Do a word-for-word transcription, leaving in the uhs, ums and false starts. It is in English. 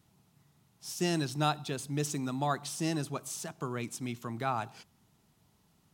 Sin is not just missing the mark. Sin is what separates me from God.